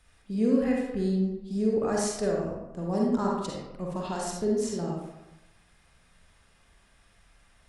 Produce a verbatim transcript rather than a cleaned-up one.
You have been, you are still the one object of a husband's love.